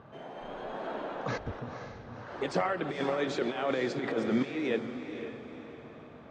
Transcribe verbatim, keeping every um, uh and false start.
It's hard to be in a relationship nowadays because the media